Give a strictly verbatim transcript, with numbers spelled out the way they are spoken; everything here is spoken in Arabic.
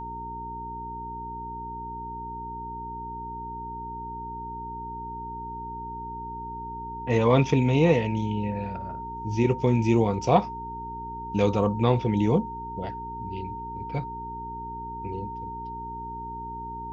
هي واحد في المية يعني زيرو بوينت زيرو واحد صح؟ لو ضربناهم في مليون. واحد اتنين تلاتة اتنين